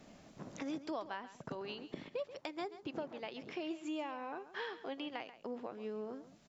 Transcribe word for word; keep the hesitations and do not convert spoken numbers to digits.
and then two of us going then and then people will be like you crazy ah only like both of you